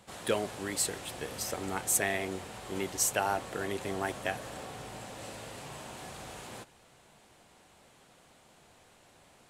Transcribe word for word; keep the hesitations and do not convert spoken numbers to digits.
don't research this. I'm not saying you need to stop or anything like that.